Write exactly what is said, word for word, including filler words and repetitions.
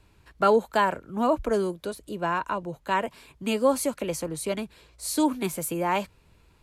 Va a buscar nuevos productos y va a buscar negocios que le solucionen sus necesidades.